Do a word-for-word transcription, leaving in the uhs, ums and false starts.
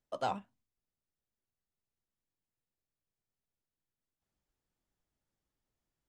的。